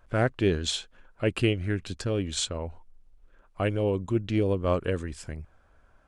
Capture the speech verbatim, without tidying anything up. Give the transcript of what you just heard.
Fact is, I came here to tell you so. I know a good deal about everything.